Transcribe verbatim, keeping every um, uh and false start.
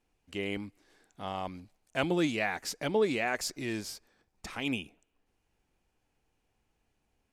game. Um, Emily Yaks. Emily Yaks is tiny.